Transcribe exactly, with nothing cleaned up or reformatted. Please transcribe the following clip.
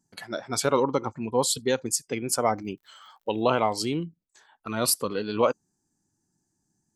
إحنا إحنا سعر الأوردر كان في المتوسط بيقف من ستة جنيه لسبعة جنيه، والله العظيم أنا يا اسطى ال الوقت